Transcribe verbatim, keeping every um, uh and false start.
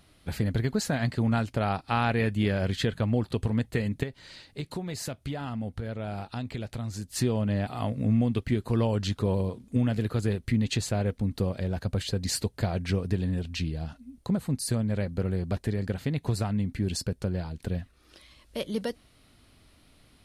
alla fine, perché questa è anche un'altra area di uh, ricerca molto promettente, e come sappiamo per uh, anche la transizione a un mondo più ecologico una delle cose più necessarie appunto è la capacità di stoccaggio dell'energia. Come funzionerebbero le batterie al grafene e cosa hanno in più rispetto alle altre? Beh, le batterie